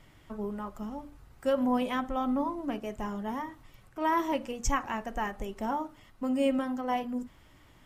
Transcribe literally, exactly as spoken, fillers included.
vụ nó có cơ môi áp lo nón mấy cái tàu đó lá hay cái chắc à cái tà tì có một người mang cái lại